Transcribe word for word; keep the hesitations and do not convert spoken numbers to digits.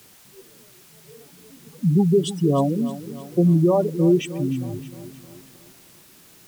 Do bastião, o melhor é a espinha.